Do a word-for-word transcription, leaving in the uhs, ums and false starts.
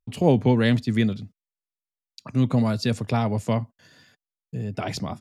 Jeg tror på, at Rams, de vinder den. Og nu kommer jeg til at forklare, hvorfor. Øh, der er ikke så meget